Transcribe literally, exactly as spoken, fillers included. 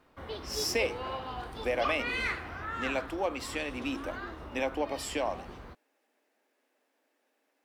Se veramente nella tua missione di vita, nella tua passione,